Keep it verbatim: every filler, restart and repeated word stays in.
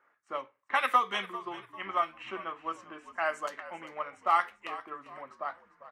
So, kind of felt bamboozled. Amazon shouldn't have listed this as like only one in stock if there was more in stock.